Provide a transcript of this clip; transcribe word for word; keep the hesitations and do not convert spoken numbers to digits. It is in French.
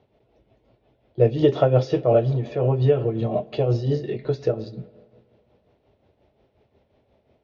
La ville est traversée par la ligne ferroviaire reliant Kerzys et Kosterzy.